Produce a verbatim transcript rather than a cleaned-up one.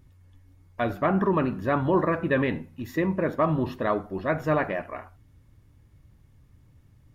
Es van romanitzar molt ràpidament i sempre es van mostrar oposats a la guerra.